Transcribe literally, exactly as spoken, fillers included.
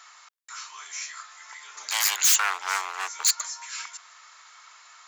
дизель шоу новый выпуск.